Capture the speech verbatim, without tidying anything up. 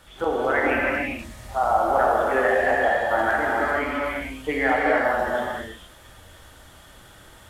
Still learning uh, what I was good at at that time. I didn't really figure out that I wanted to